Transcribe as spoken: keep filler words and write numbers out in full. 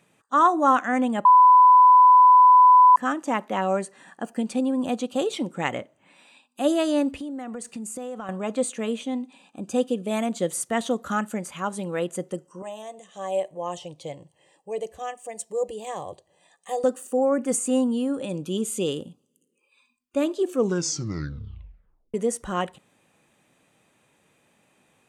all while earning a contact hours of continuing education credit. A A N P members can save on registration and take advantage of special conference housing rates at the Grand Hyatt Washington, where the conference will be held. I look forward to seeing you in D C. Thank you for listening to this podcast.